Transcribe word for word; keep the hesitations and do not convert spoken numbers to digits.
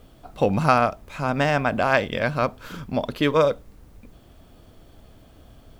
ผมพาพาแม่มาได้อย่างเงี้ยครับหมอคิดว่า